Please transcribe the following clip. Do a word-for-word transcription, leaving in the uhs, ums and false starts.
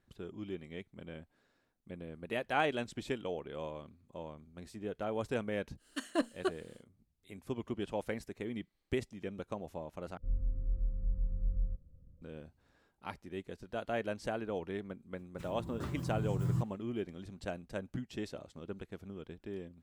udlænding, ikke? Men, øh, men, øh, men der, der er et eller andet specielt over det, og, og man kan sige, der, der er jo også det her med, at, at øh, en fodboldklub, jeg tror fans, der kan jo egentlig bedst lide dem, der kommer fra, fra deres øh, agtigt, ikke? Altså, der, der er et eller andet særligt over det, men, men, men der er også noget helt særligt over det, der kommer en udlænding og ligesom tager en, tager en by til sig og sådan noget, dem, der kan finde ud af det. det